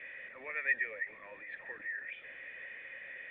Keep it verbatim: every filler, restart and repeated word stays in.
What are they doing, all these courtiers?